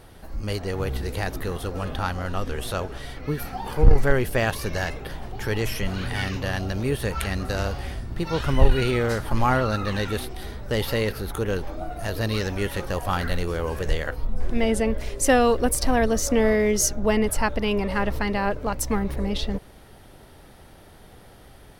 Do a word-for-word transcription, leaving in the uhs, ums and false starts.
made their way to the Catskills at one time or another. So we hold very fast to that tradition and, and the music. And uh, people come over here from Ireland and they just they say it's as good as, as any of the music they'll find anywhere over there. Amazing. So let's tell our listeners when it's happening and how to find out lots more information.